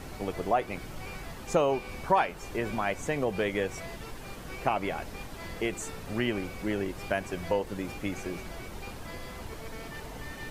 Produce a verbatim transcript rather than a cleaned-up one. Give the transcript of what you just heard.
the Liquid Lightning. So price is my single biggest caveat. It's really, really expensive, both of these pieces.